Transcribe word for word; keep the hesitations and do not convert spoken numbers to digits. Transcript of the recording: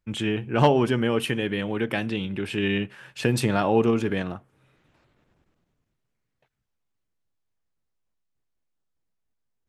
知，然后我就没有去那边，我就赶紧就是申请来欧洲这边了。